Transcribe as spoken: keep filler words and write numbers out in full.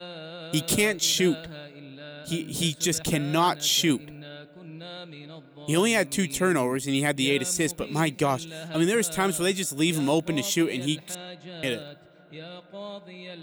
He can't shoot. He he just cannot shoot. He only had two turnovers and he had the eight assists, but my gosh. I mean, there was times where they just leave him open to shoot and he hit it.